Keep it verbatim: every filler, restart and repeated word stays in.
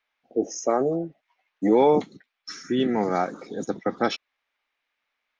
His son, Yur Primorac, is a professional.